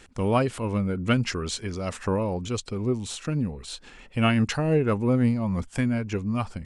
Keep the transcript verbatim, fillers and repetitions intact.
The life of an adventurous is, after all, just a little strenuous, and I am tired of living on the thin edge of nothing.